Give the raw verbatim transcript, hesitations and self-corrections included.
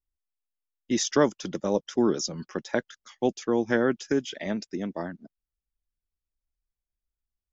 He strove to develop tourism, protect cultural heritage and the environment.